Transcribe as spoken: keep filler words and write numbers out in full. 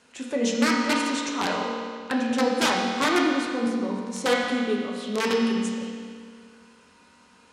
to finish McMaster's trial, and until then I will be responsible for the safekeeping of Sir Norman Kingsley.